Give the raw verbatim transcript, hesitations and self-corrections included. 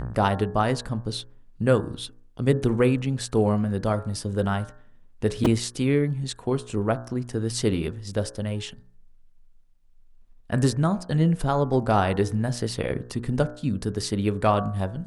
guided by his compass, knows, amid the raging storm and the darkness of the night, that he is steering his course directly to the city of his destination. And is not an infallible guide as necessary to conduct you to the city of God in heaven?